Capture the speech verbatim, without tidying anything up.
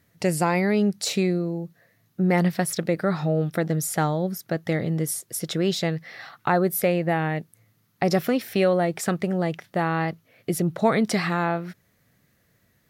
desiring to manifest a bigger home for themselves, but they're in this situation, I would say that I definitely feel like something like that is important to have